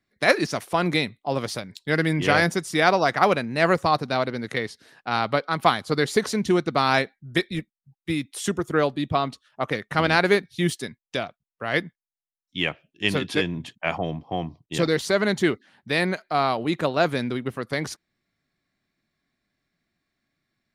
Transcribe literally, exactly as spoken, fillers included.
that is a fun game all of a sudden. You know what I mean? Yeah. Giants at Seattle. Like, I would have never thought that that would have been the case. Uh, but I'm fine. So they're six and two at the bye. Be, be super thrilled, be pumped. Okay, coming out of it, Houston, dub, right? Yeah, and so it's th- in at home, home. Yeah. So they're seven and two. Then uh, week eleven, the week before Thanksgiving.